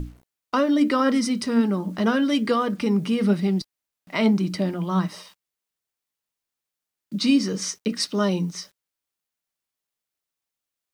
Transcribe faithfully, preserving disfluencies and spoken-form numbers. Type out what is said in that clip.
Only God is eternal, and only God can give of himself and eternal life. Jesus explains.